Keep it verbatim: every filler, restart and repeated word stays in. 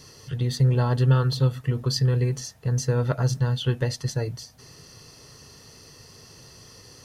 Producing large amounts of glucosinolates can serve as natural pesticides.